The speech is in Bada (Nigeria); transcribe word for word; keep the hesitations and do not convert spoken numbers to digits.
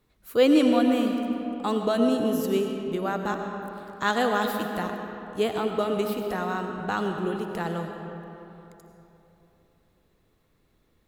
Fueni mone angbon ni nzue be waba are wa fita ye angbon be fita wa ba nglo lika lo.